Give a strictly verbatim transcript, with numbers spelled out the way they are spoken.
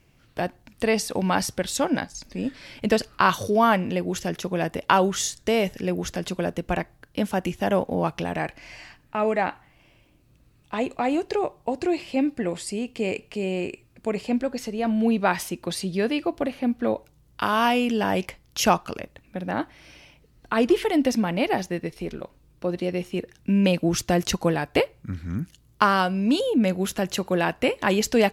a tres o más personas, ¿sí? Entonces, a Juan le gusta el chocolate, a usted le gusta el chocolate, para enfatizar o, o aclarar. Ahora, hay, hay otro, otro ejemplo, ¿sí? Que, que, por ejemplo, que sería muy básico. Si yo digo, por ejemplo, I like chocolate, ¿verdad? Hay diferentes maneras de decirlo. Podría decir, me gusta el chocolate. Uh-huh. A mí me gusta el chocolate. Ahí estoy